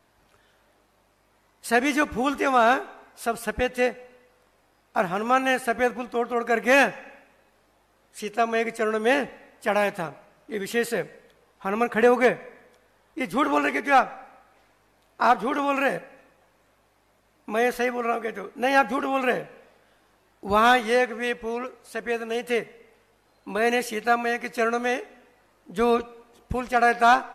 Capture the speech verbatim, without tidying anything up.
सभी जो फूल थे वहां सब सफेद थे, और हनुमान ने सफेद फूल तोड़ तोड़ करके सीता मैया के चरणों में चढ़ाया था। ये विशेष है। हनुमान खड़े हो गए, ये झूठ बोल रहे क्या? आप झूठ बोल रहे, मैं सही बोल रहा हूं क्या? तो नहीं, आप झूठ बोल रहे, वहां एक भी फूल सफेद नहीं थे। मैंने सीता मैया के चरणों में जो फूल चढ़ाया था